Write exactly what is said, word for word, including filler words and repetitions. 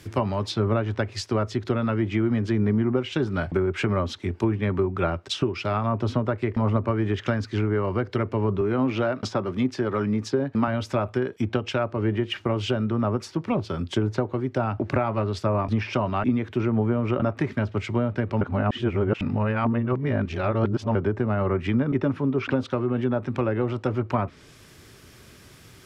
pomoc w razie takich sytuacji, które nawiedziły między innymi Lubelszczyznę. Były przymrozki, później był grad, susza. No to są takie, jak można powiedzieć, klęski żywiołowe, które powodują, że sadownicy, rolnicy mają straty i to trzeba powiedzieć wprost rzędu nawet stu procent, czyli całkowita uprawa została zniszczona i niektórzy mówią, że natychmiast potrzebują tej pomocy. Moja myśl, że moja umiejętność, a kredyty mają rodziny i ten fundusz klęskowy będzie na tym polegał, że te wypłaty